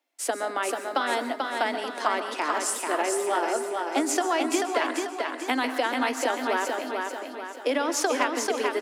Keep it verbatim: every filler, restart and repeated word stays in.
some of my some fun, of my funny podcasts, podcasts that I love. That I love. And so I, and did, so that. I did that. And I found and myself, I found laughing. myself laughing. It also it happened also to be the